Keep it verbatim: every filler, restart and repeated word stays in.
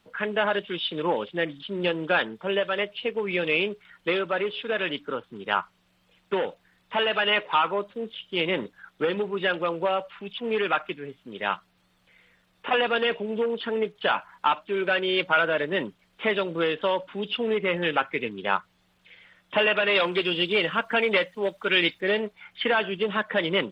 칸다하르 출신으로 지난 이십 년간 탈레반의 최고위원회인 레흐바리 슈라를 이끌었습니다. 또 탈레반의 과거 통치기에는 외무부 장관과 부총리를 맡기도 했습니다. 탈레반의 공동 창립자 압둘 가니 바라다르는 새 정부에서 부총리 대행을 맡게 됩니다. 탈레반의 연계 조직인 하카니 네트워크를 이끄는 시라주딘 하카니는